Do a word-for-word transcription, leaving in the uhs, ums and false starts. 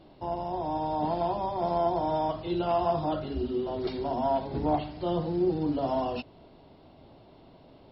إله إلا الله وحده لا